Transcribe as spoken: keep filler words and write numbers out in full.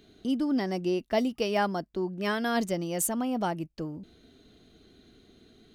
ಇದು ನನಗೆ ಕಲಿಕೆಯ ಮತ್ತು ಜ್ಞಾನಾರ್ಜನೆಯ ಸಮಯವಾಗಿತ್ತು.